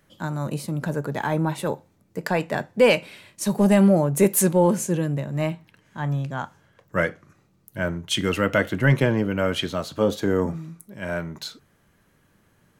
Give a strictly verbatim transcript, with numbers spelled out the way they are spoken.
あの一緒に家族で会いましょうって書いてあって、そこでもう絶望するんだよね、兄が。Right. And she goes right back to drinking even though she's not supposed to. Mm. And